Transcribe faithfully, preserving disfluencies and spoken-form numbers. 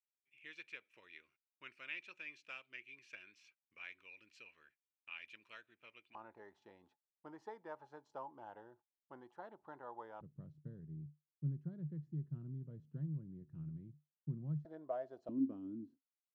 Here's a tip for you. When financial things stop making sense, buy gold and silver. I, Jim Clark, Republic Monetary Exchange. When they say deficits don't matter, when they try to print our way out of prosperity, when they try to fix the economy by strangling the economy, when Washington buys its own bonds,